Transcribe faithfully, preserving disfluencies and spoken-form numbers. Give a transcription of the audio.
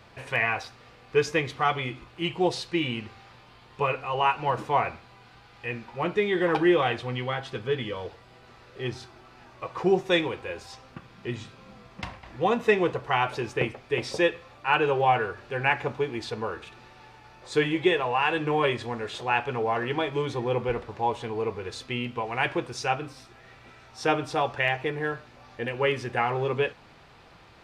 fast. This thing's probably equal speed, but a lot more fun. And one thing you're going to realize when you watch the video is a cool thing with this is one thing with the props is they, they sit out of the water. They're not completely submerged. So you get a lot of noise when they're slapping the water. You might lose a little bit of propulsion, a little bit of speed. But when I put the seven, seven cell pack in here and it weighs it down a little bit,